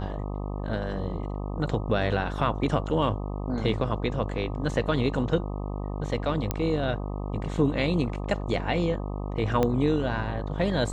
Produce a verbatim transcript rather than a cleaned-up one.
uh, nó thuộc về là khoa học kỹ thuật đúng không? Ừ. Thì khoa học kỹ thuật thì nó sẽ có những cái công thức, nó sẽ có những cái uh, những cái phương án, những cái cách giải á. Thì hầu như là tôi thấy là